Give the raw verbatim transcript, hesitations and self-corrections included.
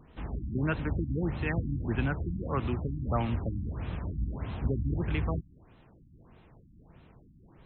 Luna thirty दो हिस्से हैं, बिजनेस और दूसरा डाउन साइड। जब खलीफा